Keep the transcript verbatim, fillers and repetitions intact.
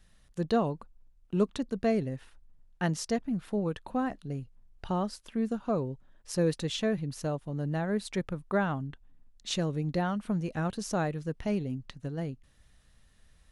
The dog looked at the bailiff, and stepping forward quietly, passed through the hole so as to show himself on the narrow strip of ground shelving down from the outer side of the paling to the lake.